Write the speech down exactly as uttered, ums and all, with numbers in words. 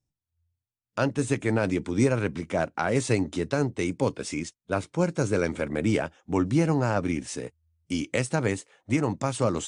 Antes de que nadie pudiera replicar a esa inquietante hipótesis, las puertas de la enfermería volvieron a abrirse, y esta vez dieron paso a los